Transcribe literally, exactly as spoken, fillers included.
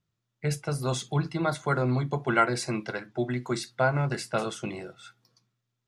Estas dos últimas fueron muy populares entre el público hispano de Estados Unidos.